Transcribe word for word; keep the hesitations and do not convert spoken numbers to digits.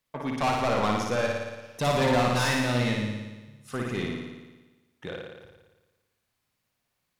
We talked about it Wednesday. Double nine million. Freaking good.